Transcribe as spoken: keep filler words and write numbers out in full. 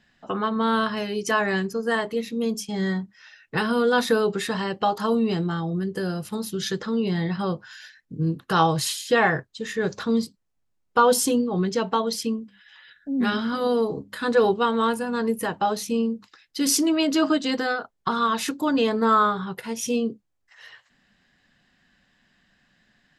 爸爸妈妈还有一家人坐在电视面前，然后那时候不是还包汤圆嘛？我们的风俗是汤圆，然后嗯搞馅儿，就是汤包心，我们叫包心。嗯，然后看着我爸妈在那里宰包心，就心里面就会觉得啊，是过年了，好开心。